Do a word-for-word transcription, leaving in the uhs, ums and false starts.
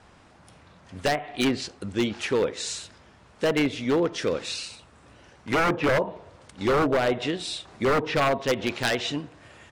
That is the choice. That is your choice. Your job, your wages, your child's education,